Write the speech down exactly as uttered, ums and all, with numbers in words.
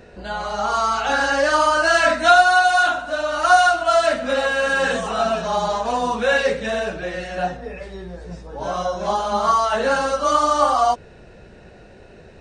والله يضاع